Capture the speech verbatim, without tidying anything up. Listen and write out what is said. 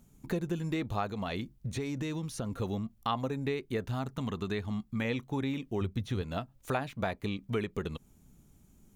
കരുതലിന്റെ ഭാഗമായി ജയ്ദേവും സംഘവും അമറിന്റെ യഥാർത്ഥ മൃതദേഹം മേൽക്കൂരയിൽ ഒളിപ്പിച്ചുവെന്ന് ഫ്ലാഷ്ബാക്കിൽ വെളിപ്പെടുന്നു.